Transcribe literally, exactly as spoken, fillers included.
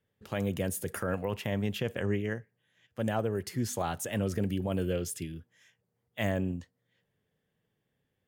playing against the current world championship every year. But now there were two slots and it was going to be one of those two. And